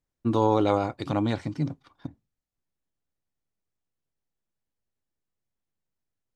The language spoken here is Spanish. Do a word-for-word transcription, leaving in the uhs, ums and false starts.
la economía argentina.